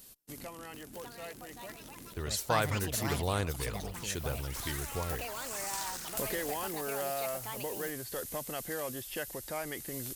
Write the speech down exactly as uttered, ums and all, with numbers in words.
We coming around your port side pretty quick? There is five hundred feet of line available, should that length be required. Okay, Juan, we're, uh, okay, Juan, we're uh, about ready to start pumping up here. I'll just check what time, make things